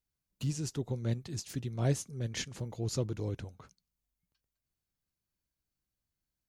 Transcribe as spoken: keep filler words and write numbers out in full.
Dieses Dokument ist für die meisten Menschen von großer Bedeutung.